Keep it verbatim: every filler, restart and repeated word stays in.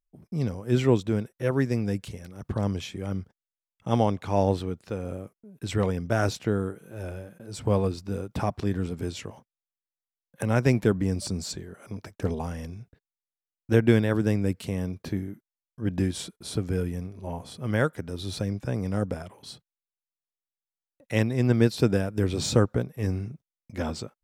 you know, Israel's doing everything they can. I promise you. I'm I'm on calls with the Israeli ambassador uh, as well as the top leaders of Israel. And I think they're being sincere. I don't think they're lying. They're doing everything they can to reduce civilian loss. America does the same thing in our battles. And in the midst of that, there's a serpent in Gaza.